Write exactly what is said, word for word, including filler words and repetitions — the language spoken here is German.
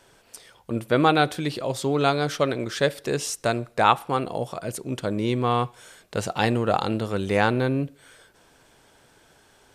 Und wenn man natürlich auch so lange schon im Geschäft ist, dann darf man auch als Unternehmer das ein oder andere lernen.